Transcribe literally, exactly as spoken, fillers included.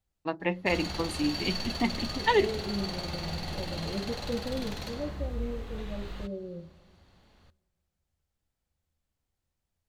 Ela prefere, inclusive. É, é verdade, é verdade. Eu fico pensando nisso. Como é que ali ele vai ser.